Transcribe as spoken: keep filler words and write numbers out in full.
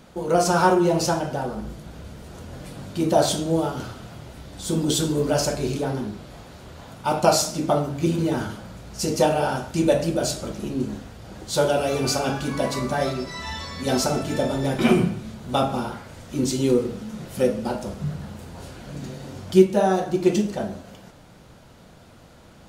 Rasa haru yang sangat dalam. Kita semua sungguh-sungguh merasa kehilangan atas dipanggilnya secara tiba-tiba seperti ini saudara yang sangat kita cintai, yang sangat kita banggakan, Bapak Insinyur Fred Baton. Kita dikejutkan